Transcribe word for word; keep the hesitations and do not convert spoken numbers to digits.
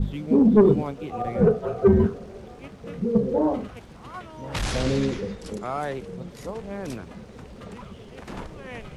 She won't, she won't get nigga. Alright, let's go then.